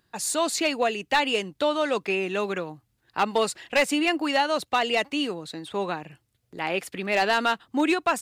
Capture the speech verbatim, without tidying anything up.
socia igualitaria en todo lo que logró. Ambos recibían cuidados paliativos en su hogar. La ex primera dama murió pasando